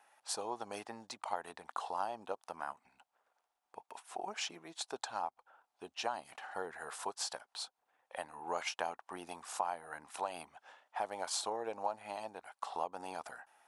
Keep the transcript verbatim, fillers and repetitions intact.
So the maiden departed and climbed up the mountain. But before she reached the top, the giant heard her footsteps, and rushed out breathing fire and flame, having a sword in one hand and a club in the other.